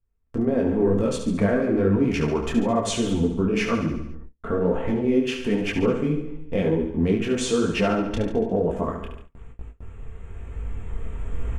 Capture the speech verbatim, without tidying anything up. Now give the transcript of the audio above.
The men who were thus beguiling their leisure were two officers in the British Army, Colonel Henry H. Finch Murphy and Major Sir John Temple Oliphant.